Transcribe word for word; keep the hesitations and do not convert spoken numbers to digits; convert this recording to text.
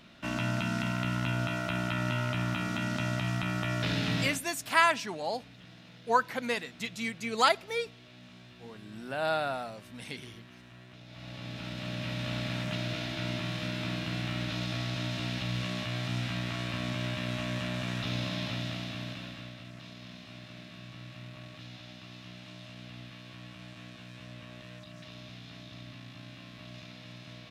Is this casual or committed? Do, do, you, do you like me or love me?